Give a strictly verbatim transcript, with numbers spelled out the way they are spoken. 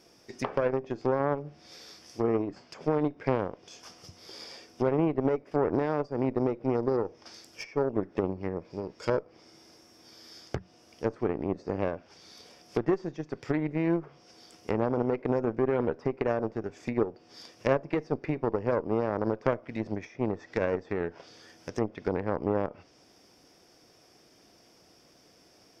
sixty-five inches long, weighs twenty pounds. What I need to make for it now is I need to make me a little shoulder thing here, a little cup. That's what it needs to have. But this is just a preview, and I'm going to make another video. I'm going to take it out into the field. I have to get some people to help me out. I'm going to talk to these machinist guys here. I think they're going to help me out.